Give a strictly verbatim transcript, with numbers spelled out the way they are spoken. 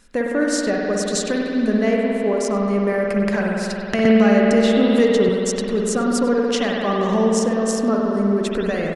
Their first step was to strengthen the naval force on the American coast, and by additional vigilance to put some sort of check on the wholesale smuggling which prevailed.